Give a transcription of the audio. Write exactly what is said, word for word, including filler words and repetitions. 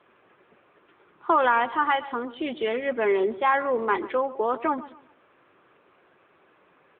后来他还曾拒绝日本人加入满洲国政府。